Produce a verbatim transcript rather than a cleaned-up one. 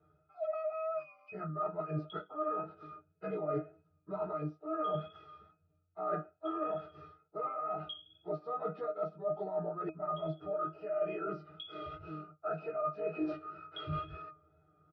And Mama is uh, anyway, Mama is uh, I uh, uh, will someone cut that smoke alarm already? Mama's poor cat ears. I cannot take it.